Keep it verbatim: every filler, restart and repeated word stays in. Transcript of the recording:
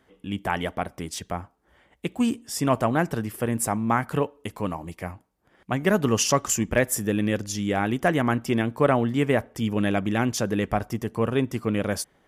l'Italia partecipa. E qui si nota un'altra differenza macroeconomica. Malgrado lo shock sui prezzi dell'energia, l'Italia mantiene ancora un lieve attivo nella bilancia delle partite correnti con il resto